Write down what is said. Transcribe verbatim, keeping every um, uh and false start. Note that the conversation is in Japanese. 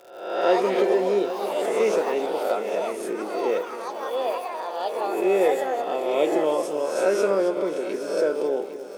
ライブの途中に戦車とヘリコプターみたいな演出で行って、で、あのあいつのその最初のよんポイントで言っちゃうと